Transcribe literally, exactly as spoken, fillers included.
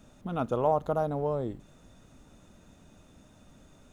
มันอาจจะรอดก็ได้นะเว้ย